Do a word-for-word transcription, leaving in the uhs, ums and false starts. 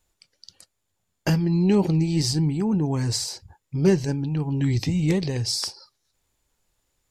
Amennuɣ n yizem yiwen n wass, ma d amennuɣ n uydi yal ass.